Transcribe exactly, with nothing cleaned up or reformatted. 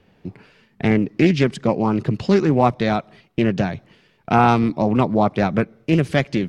And Egypt got one completely wiped out in a day. Um, or not wiped out, but ineffective